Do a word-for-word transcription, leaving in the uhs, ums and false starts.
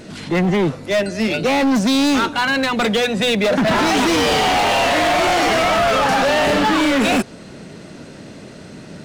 Genzi. Genzi. Genzi. Makanan yang bergenzi biar sehat. Genzi.